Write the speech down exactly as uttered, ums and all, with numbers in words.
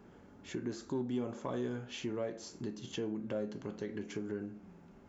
should the school be on fire, she writes, the teacher would die to protect the children.